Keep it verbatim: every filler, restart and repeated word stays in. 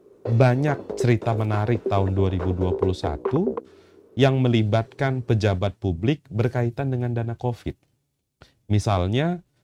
banyak cerita menarik tahun dua ribu dua puluh satu yang melibatkan pejabat publik berkaitan dengan dana COVID. Misalnya,